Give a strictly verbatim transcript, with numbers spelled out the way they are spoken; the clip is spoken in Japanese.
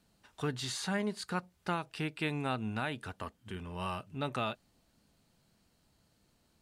これ実際に使った経験がない方っていうのはなんか